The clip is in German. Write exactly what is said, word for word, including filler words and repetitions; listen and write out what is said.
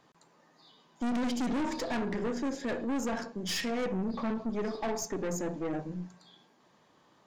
Die durch die Luftangriffe verursachten Schäden konnten jedoch ausgebessert werden.